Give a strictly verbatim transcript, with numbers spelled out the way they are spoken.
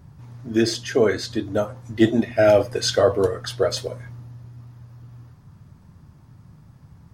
This choice did not didn't have the Scarborough Expressway.